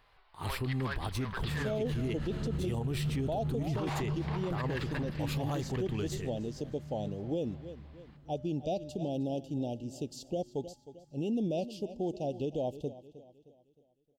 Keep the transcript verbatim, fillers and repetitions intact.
আসন্ন বাজেট ঘোষণাকে ঘিরে যে অনিশ্চয়তা তৈরি হয়েছে তা আমাকে খুব অসহায় করে তুলেছে। I've been back to my nineteen ninety-six scrapbooks, and in the match report I did after